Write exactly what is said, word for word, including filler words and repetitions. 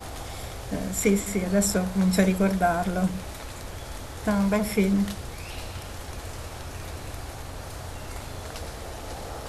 Eh, sì, sì, adesso comincio a ricordarlo. È un bel film.